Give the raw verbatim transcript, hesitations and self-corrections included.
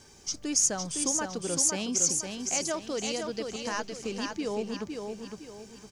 A Constituição sul-mato-grossense é de autoria do deputado Felipe Hugo do